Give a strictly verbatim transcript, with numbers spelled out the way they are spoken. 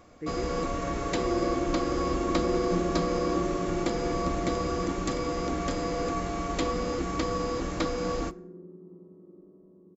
They did.